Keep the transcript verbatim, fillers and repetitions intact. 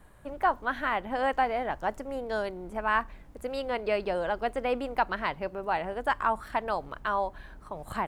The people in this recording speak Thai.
บินกลับมาหาเธอตอนนี้เราก็จะมีเงินใช่ปะจะมีเงินเยอะๆเราก็จะได้บินกลับมาหาเธอบ่อยๆเธอก็จะเอาขนมเอาของขวัญ